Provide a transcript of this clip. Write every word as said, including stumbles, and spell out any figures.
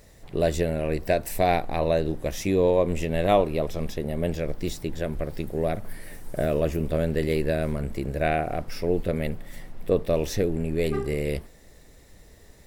la Generalitat fa a l'educació en general i als ensenyaments artístics en particular, eh, l'Ajuntament de Lleida mantindrà absolutament tot el seu nivell de